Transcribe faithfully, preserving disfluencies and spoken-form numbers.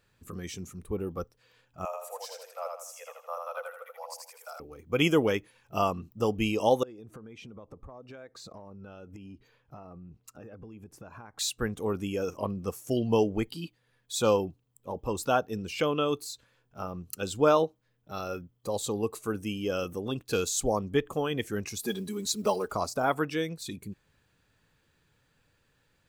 information from Twitter, but uh, unfortunately not, you know, not, not everybody wants to give that away. But either way, um, there'll be all the information about the projects on uh, the, um, I, I believe it's the Hack Sprint or the uh, on the Fullmo wiki. So I'll post that in the show notes um, as well. Uh, also look for the uh, the link to Swan Bitcoin if you're interested in doing some dollar cost averaging, so you can